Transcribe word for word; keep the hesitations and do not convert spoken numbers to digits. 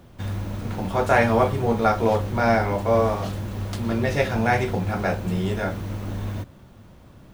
ผมเข้าใจครับว่าพี่มดรักรถมากแล้วก็มันไม่ใช่ครั้งแรกที่ผมทำแบบนี้แต่